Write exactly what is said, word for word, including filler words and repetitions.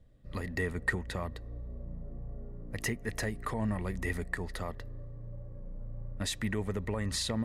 like David Coulthard. I take the tight corner like David Coulthard. I speed over the blind summit